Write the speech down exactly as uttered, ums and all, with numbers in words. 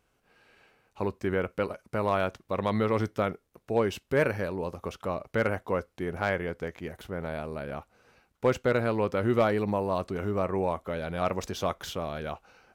haluttiin viedä pelaajat varmaan myös osittain pois perheen luolta, koska perhe koettiin häiriötekijäksi Venäjällä ja pois perheen luolta ja hyvä ilmanlaatu ja hyvä ruoka ja ne arvosti Saksaa ja